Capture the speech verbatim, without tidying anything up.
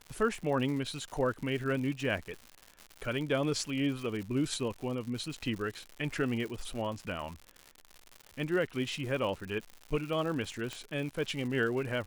The first morning Missus Cork made her a new jacket, cutting down the sleeves of a blue silk one of Missus Tebrick's and trimming it with swan's down. And directly she had altered it, put it on her mistress, and fetching a mirror would have